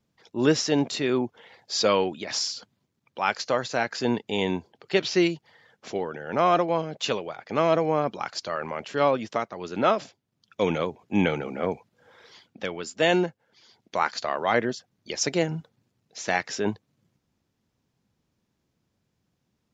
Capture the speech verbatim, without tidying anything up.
listen to. So yes, Black Star Saxon in Poughkeepsie, Foreigner in Ottawa, Chilliwack in Ottawa, Black Star in Montreal. You thought that was enough? Oh no, no, no, no. There was then Black Star Riders, yes again, Saxon